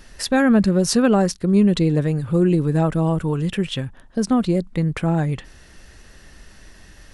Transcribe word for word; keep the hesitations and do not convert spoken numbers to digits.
Experiment of a civilized community living wholly without art or literature has not yet been tried.